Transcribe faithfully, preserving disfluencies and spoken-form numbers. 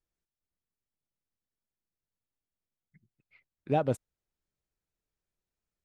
لا بس